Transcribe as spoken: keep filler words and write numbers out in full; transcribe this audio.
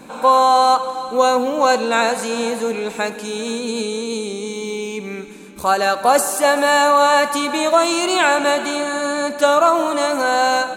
وهو العزيز الحكيم خلق السماوات بغير عمد ترونها